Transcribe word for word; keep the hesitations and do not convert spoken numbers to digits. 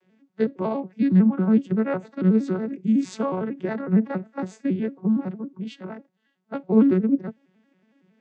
به باقی نمونه‌هایی که به رفتار بزرگ عیسی گرانه در فصل یکم مربوط می شود و قول داده بودم